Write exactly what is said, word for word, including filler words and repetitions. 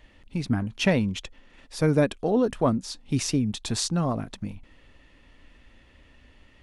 His manner changed, so that all at once he seemed to snarl at me.